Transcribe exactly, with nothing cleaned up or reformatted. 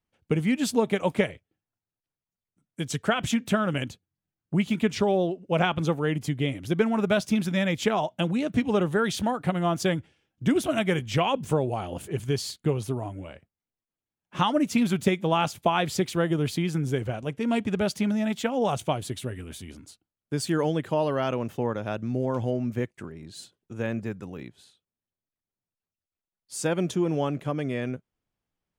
But if you just look at, okay, it's a crapshoot tournament, we can control what happens over eighty-two games. They've been one of the best teams in the N H L, and we have people that are very smart coming on saying, Dubas might not get a job for a while if, if this goes the wrong way. How many teams would take the last five, six regular seasons they've had? Like, they might be the best team in the N H L the last five, six regular seasons. This year, only Colorado and Florida had more home victories than did the Leafs. seven two and one coming in.